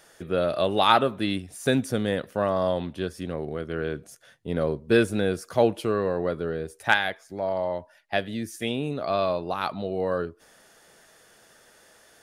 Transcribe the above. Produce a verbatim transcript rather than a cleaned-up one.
The a lot of the sentiment from just, you know, whether it's, you know, business culture or whether it's tax law, have you seen a lot more